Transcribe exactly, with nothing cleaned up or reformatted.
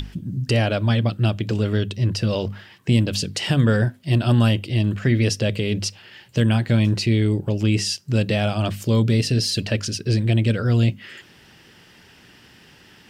data might not be delivered until the end of September. And unlike in previous decades, they're not going to release the data on a flow basis, so Texas isn't going to get it early.